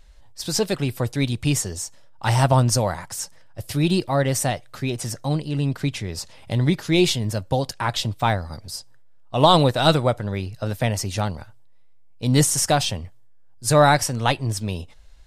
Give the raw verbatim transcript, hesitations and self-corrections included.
Specifically for three D pieces, I have on Zorax, a three D artist that creates his own alien creatures and recreations of bolt-action firearms, along with other weaponry of the fantasy genre. In this discussion, Zorax enlightens me